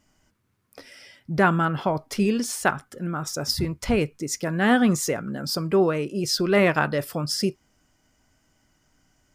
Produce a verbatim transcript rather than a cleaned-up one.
där man har tillsatt en massa syntetiska näringsämnen som då är isolerade från sitt